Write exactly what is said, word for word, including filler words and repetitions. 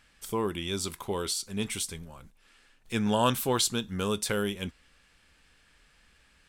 authority is, of course, an interesting one. In law enforcement, military, and